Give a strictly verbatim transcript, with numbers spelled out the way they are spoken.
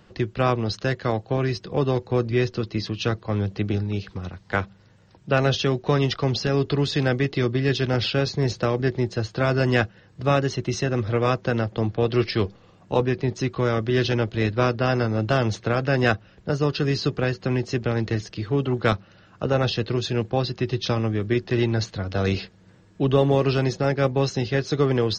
pravno stekao korist od oko dvjesto tisuća konvertibilnih maraka. Danas će u konjičkom selu Trusina biti obilježena šesnaesta obljetnica stradanja dvadeset sedam Hrvata na tom području. Obljetnici koja je obilježena prije dva dana na dan stradanja nazočili su predstavnici braniteljskih udruga, a danas će Trusinu posjetiti članovi obitelji nastradalih. U Domu Oružanih snaga Bosne i Hercegovine u